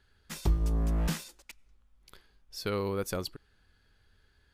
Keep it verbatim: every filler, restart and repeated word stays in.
So that sounds pretty